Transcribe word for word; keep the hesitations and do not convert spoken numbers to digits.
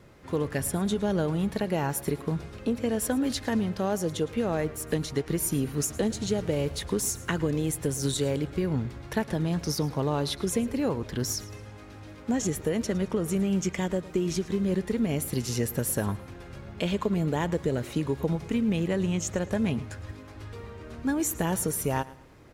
colocação de balão intragástrico, interação medicamentosa de opioides, antidepressivos, antidiabéticos, agonistas do G L P um, tratamentos oncológicos, entre outros. Na gestante, a meclozina é indicada desde o primeiro trimestre de gestação. É recomendada pela Figo como primeira linha de tratamento. Não está associada